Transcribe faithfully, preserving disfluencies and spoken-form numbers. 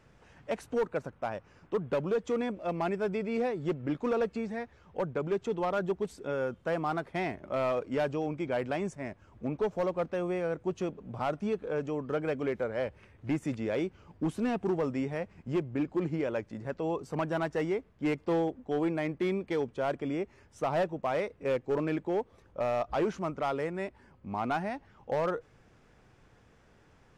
Export कर सकता है। तो डब्ल्यू एच ओ ने मान्यता दे दी है, ये बिल्कुल अलग चीज है। और डब्ल्यू एच ओ द्वारा जो कुछ तय मानक हैं या जो उनकी गाइडलाइंस हैं उनको फॉलो करते हुए अगर कुछ भारतीय जो ड्रग रेगुलेटर है डी सी जी आई उसने अप्रूवल दी है, ये बिल्कुल ही अलग चीज है। तो समझ जाना चाहिए कि एक तो कोविड नाइन्टीन के उपचार के लिए सहायक उपाय कोरोनिल को आयुष मंत्रालय ने माना है और